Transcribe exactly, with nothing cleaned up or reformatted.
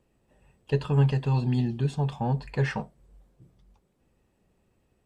quatre-vingt-quatorze mille deux cent trente Cachan